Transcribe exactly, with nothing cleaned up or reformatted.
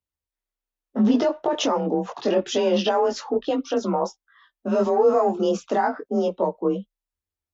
Widok pociągów, które przejeżdżały z hukiem przez most, wywoływał w niej strach i niepokój.